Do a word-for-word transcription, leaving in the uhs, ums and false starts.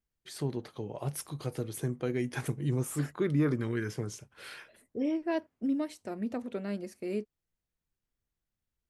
エピソードとかを熱く語る先輩がいたのを今すっごいリアルに思い出しました。映画見ました見たことないんですけど、